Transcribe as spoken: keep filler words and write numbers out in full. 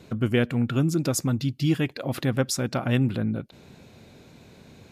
Bewertungen drin sind, dass man die direkt auf der Webseite einblendet.